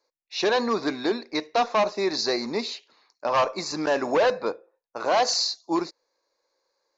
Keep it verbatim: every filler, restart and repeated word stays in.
Kra n udellel yeṭṭafar tirza-inek ɣer izemalwab ɣas ur